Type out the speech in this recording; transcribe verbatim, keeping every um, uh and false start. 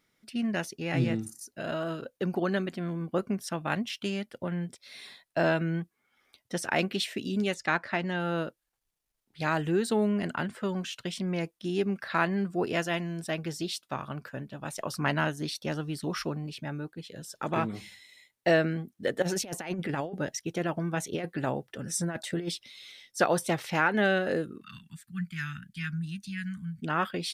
dass er mhm. jetzt äh, im Grunde mit dem Rücken zur Wand steht und ähm, dass eigentlich für ihn jetzt gar keine ja, Lösung in Anführungsstrichen mehr geben kann, wo er sein, sein Gesicht wahren könnte, was ja aus meiner Sicht ja sowieso schon nicht mehr möglich ist. Aber genau. ähm, das ist ja sein Glaube. Es geht ja darum, was er glaubt. Und es ist natürlich so aus der Ferne, äh, aufgrund der, der Medien und Nachrichten,